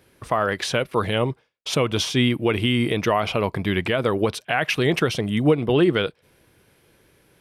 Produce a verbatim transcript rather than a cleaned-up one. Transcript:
fire except for him. So to see what he and Draisaitl can do together, what's actually interesting, you wouldn't believe it,